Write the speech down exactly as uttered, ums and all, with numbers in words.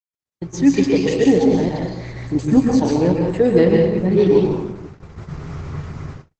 Bezüglich der Geschwindigkeit sind Flugzeuge Vögeln überlegen.